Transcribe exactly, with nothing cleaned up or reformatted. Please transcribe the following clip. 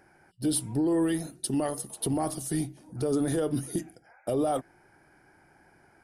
This blurry tomography doesn't help me a lot.